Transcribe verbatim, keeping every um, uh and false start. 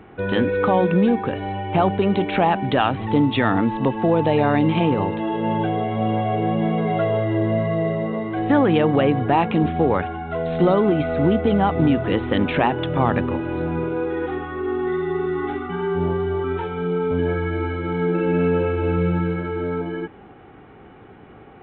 substance called mucus, helping to trap dust and germs before they are inhaled. Cilia wave back and forth, slowly sweeping up mucus and trapped particles.